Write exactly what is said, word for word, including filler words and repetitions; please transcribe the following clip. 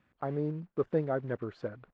I mean the thing I've never said.